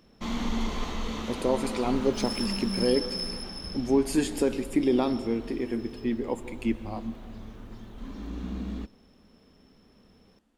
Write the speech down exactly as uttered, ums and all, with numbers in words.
Das Dorf ist landwirtschaftlich geprägt, obwohl zwischenzeitlich viele Landwirte ihre Betriebe aufgegeben haben.